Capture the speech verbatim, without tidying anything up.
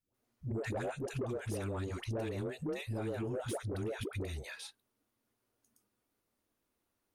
De carácter comercial mayoritariamente, hay algunas factorías pequeñas.